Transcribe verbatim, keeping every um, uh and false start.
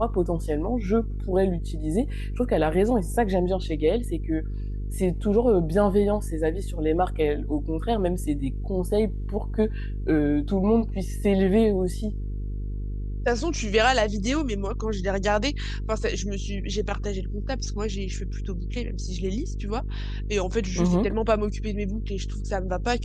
moi, potentiellement, je pourrais l'utiliser. Je trouve qu'elle a raison, et c'est ça que j'aime bien chez Gaëlle, c'est que c'est toujours bienveillant, ses avis sur les marques. Elle, au contraire, même, c'est des conseils pour que euh, tout le monde puisse s'élever aussi. De toute façon, tu verras la vidéo, mais moi, quand je l'ai regardée, enfin, ça, je me suis, j'ai partagé le comptable parce que moi, j'ai les cheveux plutôt bouclés, même si je les lisse, tu vois. Et en fait, je mmh. sais tellement pas m'occuper de mes boucles et je trouve que ça me va pas.